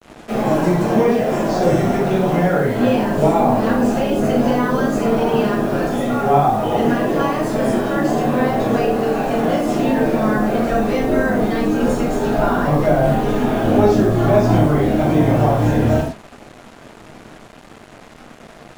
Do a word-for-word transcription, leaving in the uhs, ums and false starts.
So you could get married? Yes. Wow. I was based in Dallas and Minneapolis. Wow. And my class was the first to graduate in this uniform in November of nineteen sixty-five. Okay. What's your best memory of being a volunteer?